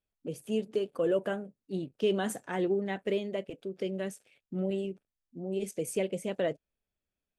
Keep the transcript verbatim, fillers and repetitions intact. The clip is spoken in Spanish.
vestirte, colocan y qué más, alguna prenda que tú tengas muy, muy especial que sea para